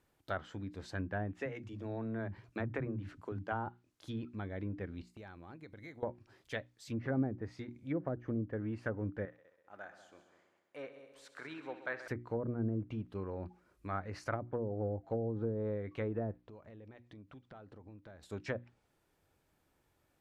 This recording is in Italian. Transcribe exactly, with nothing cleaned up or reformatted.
dar subito sentenze e di non mettere in difficoltà chi magari intervistiamo, anche perché, cioè, sinceramente, se io faccio un'intervista con te adesso e scrivo peste e corna nel titolo, ma estrapolo cose che hai detto e le metto in tutt'altro contesto, cioè